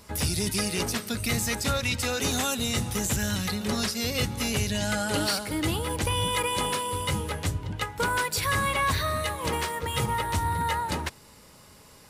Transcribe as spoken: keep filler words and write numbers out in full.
धीरे धीरे चुपके से चोरी चोरी होने इंतजार मुझे तेरा, इश्क में तेरे पूछा ना हाल मेरा।